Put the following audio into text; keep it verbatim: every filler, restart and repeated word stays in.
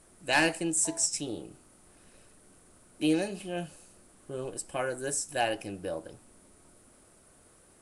Vatican sixteen. The Invention Room is part of this Vatican building.